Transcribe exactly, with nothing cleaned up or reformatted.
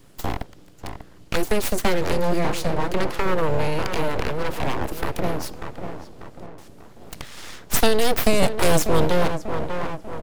I think she's got an angle here. She's working a card on me, and I'm going to find out what the fuck it is. So now Kate is wondering